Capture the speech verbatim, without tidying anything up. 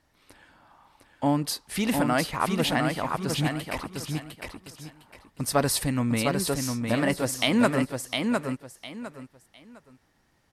Und viele von und euch haben wahrscheinlich auch das mitgekriegt. Und zwar das Phänomen, das Phänomen, wenn man etwas ändert und etwas ändert und etwas ändert und etwas ändert.